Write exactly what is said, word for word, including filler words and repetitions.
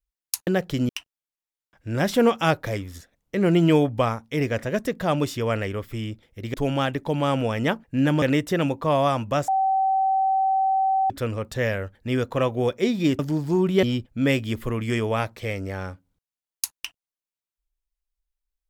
na Kinyi. National Archives ino ni nyumba iri gatagati ka muciĩ wa Nairobi irigatwo maandĩko ma mwanya na maganĩtie na mũkawa wa Ambassador Hotel niwe koragwo ĩigĩte thuthuria megiĩ bũrũri ũyũ wa Kenya.